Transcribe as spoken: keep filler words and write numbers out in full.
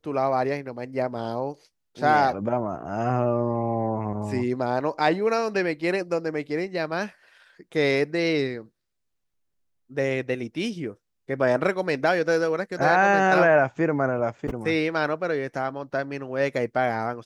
postulado varias y no me han llamado. O sea, mierda, mano. Sí, mano. Hay una donde me quieren, donde me quieren llamar, que es de, de, de litigio, que me habían recomendado. Yo te, ¿te acuerdas que yo te había Ah, comentado? la de la firma, la de la firma. Sí, mano, pero yo estaba montado en mi nube que ahí pagaban. O